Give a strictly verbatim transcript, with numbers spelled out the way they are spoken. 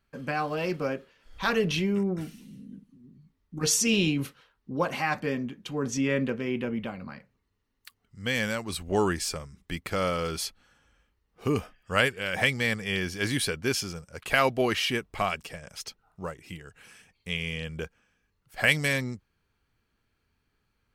ballet, but how did you receive what happened towards the end of A E W Dynamite? Man, that was worrisome because, huh, right? Uh, Hangman is, as you said, this is an, a cowboy shit podcast right here. And if Hangman